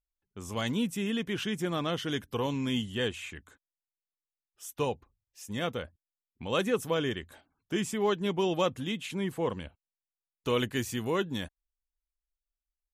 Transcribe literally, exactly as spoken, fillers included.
Звоните или пишите на наш электронный ящик. Стоп, снято? Молодец, Валерик, ты сегодня был в отличной форме. Только сегодня?